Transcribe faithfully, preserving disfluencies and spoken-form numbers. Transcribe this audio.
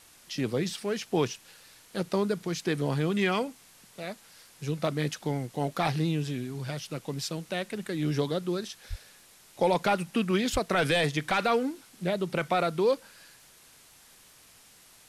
Isso foi exposto. Então, depois teve uma reunião, né, juntamente com, com o Carlinhos e o resto da comissão técnica e os jogadores, colocado tudo isso através de cada um, né, do preparador,